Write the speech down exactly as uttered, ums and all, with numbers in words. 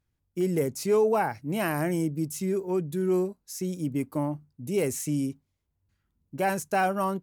Ilẹ̀ tí ó wà ní àárín ibi tí ó dúró sí ibì kan díẹ̀ sí i. Gangster Run